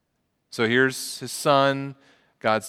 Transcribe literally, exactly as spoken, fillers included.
So here's his son. God's